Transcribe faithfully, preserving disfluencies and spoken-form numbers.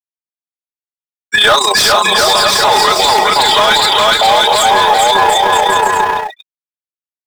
The other son was so delighted